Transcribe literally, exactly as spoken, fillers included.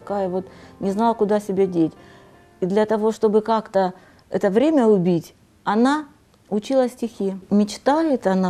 Такая вот не знала, куда себя деть. И для того, чтобы как-то это время убить, она учила стихи. Мечтает она